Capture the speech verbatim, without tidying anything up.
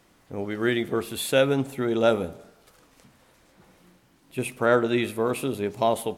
And we'll be reading verses seven through eleven. Just prior to these verses, the Apostle